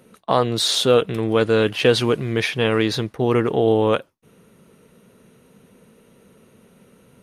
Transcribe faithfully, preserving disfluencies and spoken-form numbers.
uncertain whether Jesuit missionaries imported or